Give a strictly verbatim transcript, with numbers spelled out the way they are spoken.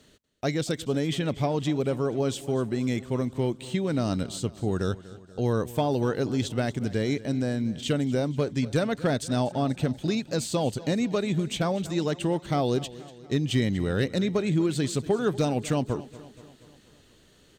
I guess, explanation, apology, whatever it was, for being a quote-unquote QAnon supporter or follower, at least back in the day, and then shunning them. But the Democrats now on complete assault. Anybody who challenged the Electoral College in January, anybody who is a supporter of Donald Trump or